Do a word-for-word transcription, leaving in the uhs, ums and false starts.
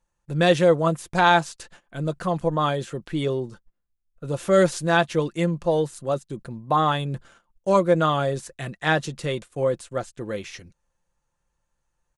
The measure once passed and the compromise repealed, the first natural impulse was to combine, organize, and agitate for its restoration.